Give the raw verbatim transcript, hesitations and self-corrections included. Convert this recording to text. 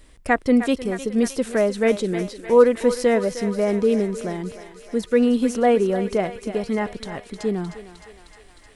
Captain Vickers of Mister Frere's regiment, ordered for service in Van Diemen's Land, was bringing his lady on deck to get an appetite for dinner.